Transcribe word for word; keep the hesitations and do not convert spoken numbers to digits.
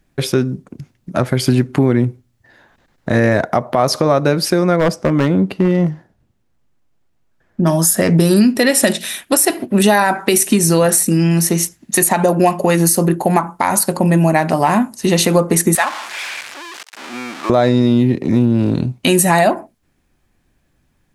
Festa, a festa de Purim. É, a Páscoa lá deve ser um negócio também que. Nossa, é bem interessante. Você já pesquisou assim, não sei se você sabe alguma coisa sobre como a Páscoa é comemorada lá? Você já chegou a pesquisar? Lá em, em- Em Israel?